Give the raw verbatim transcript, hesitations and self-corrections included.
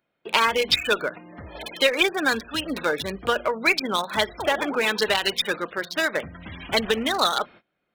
Added sugar. There is an unsweetened version, but original has seven grams of added sugar per serving, and vanilla